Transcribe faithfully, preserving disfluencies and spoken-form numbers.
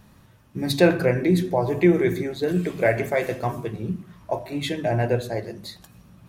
Mister Grundy's positive refusal to gratify the company occasioned another silence.